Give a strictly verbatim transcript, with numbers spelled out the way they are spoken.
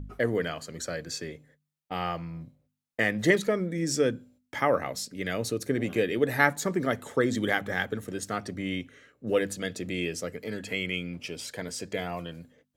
everyone else I'm excited to see. Um, and James Gunn, he's a powerhouse, you know, so it's going to be good. It would have something like crazy would have to happen for this not to be what it's meant to be, is like an entertaining, just kind of sit down and